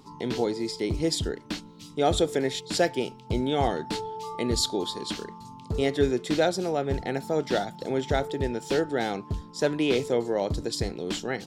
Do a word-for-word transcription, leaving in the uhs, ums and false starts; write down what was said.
in Boise State history. He also finished second in yards in his school's history. He entered the two thousand eleven N F L Draft and was drafted in the third round, seventy-eighth overall, to the Saint Louis Rams.